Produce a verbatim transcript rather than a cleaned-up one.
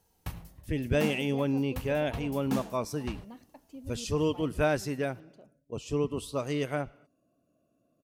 في البيع والنكاح والمقاصد. فالشروط الفاسدة والشروط الصحيحة